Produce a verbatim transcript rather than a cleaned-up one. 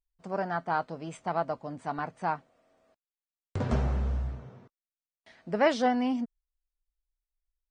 Otvorená táto výstava do konca marca. Dve ženy